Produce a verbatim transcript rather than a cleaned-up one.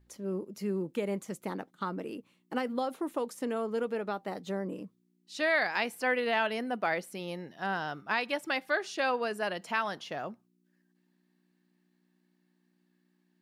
to to get into stand-up comedy. And I'd love for folks to know a little bit about that journey. Sure. I started out in the bar scene. Um, I guess my first show was at a talent show.